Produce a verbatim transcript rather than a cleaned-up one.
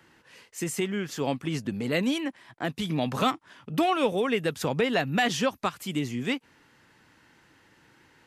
Ces cellules se remplissent de mélanine, un pigment brun, dont le rôle est d'absorber la majeure partie des U V.